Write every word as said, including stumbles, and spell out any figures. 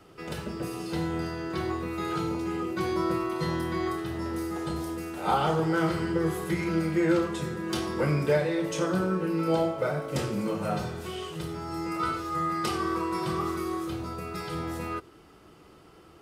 I remember feeling guilty when Daddy turned and walked back in the house.